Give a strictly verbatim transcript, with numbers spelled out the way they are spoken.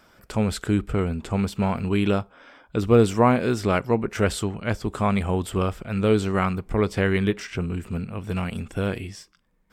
Thomas Cooper and Thomas Martin Wheeler, as well as writers like Robert Tressel, Ethel Carney Holdsworth, and those around the proletarian literature movement of the nineteen thirties.